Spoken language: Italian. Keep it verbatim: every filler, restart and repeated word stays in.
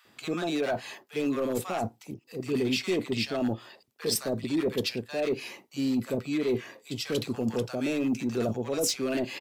che maniera vengono fatti e delle ricerche, diciamo, per stabilire, per cercare di capire i certi comportamenti della popolazione